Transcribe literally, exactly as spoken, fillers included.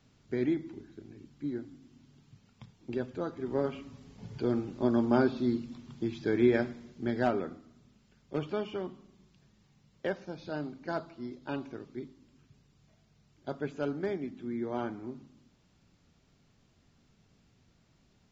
περίπου στον ερειπείο. Γι' αυτό ακριβώς τον ονομάζει ιστορία μεγάλων. Ωστόσο έφτασαν κάποιοι άνθρωποι απεσταλμένοι του Ιωάννου